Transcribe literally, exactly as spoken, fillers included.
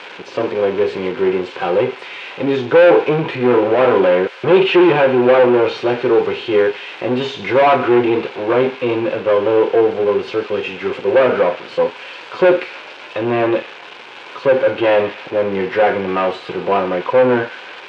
It's something like this in your gradients palette. And just go into your water layer. Make sure you have your water layer selected over here, and just draw a gradient right in the little oval of the circle that you drew for the water droplets. So click, and then click again when you're dragging the mouse to the bottom right corner.